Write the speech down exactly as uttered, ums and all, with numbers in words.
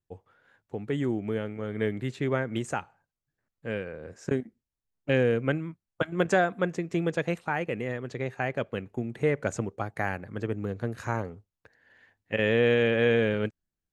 ผมไปอยู่เมืองเมืองหนึ่งที่ชื่อว่ามิสะเออซึ่งเออมันมันมันจะมันจริงๆมันจะคล้ายๆกับเนี่ยมันจะคล้ายๆกับเหมือนกรุงเทพกับสมุทรปราการอ่ะมันจะเป็นเมืองข้างๆเออเออ